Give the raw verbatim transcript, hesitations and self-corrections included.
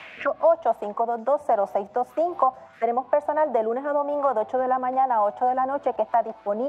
ocho ocho, cinco dos dos, cero seis dos cinco. Tenemos personal de lunes a domingo de ocho de la mañana a ocho de la noche que está disponible